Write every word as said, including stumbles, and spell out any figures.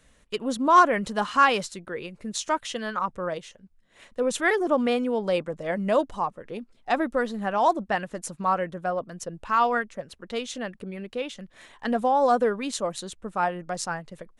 It was modern to the highest degree in construction and operation. There was very little manual labor there, no poverty. Every person had all the benefits of modern developments in power, transportation, and communication, and of all other resources provided by scientific